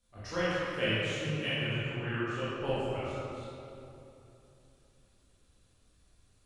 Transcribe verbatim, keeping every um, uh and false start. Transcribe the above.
A tragic fate soon ended the careers of both wrestlers.